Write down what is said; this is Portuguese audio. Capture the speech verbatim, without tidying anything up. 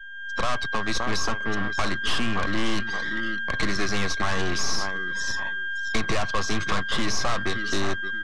abstrato, talvez começar com um palitinho ali, aqueles desenhos mais, entre aspas, infantis, sabe? Que